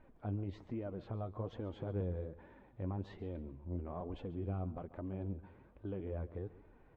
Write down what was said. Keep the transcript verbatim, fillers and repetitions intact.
amnistia bezalako zeo zer eman zien, hau esek dira barkamen legeak, ez?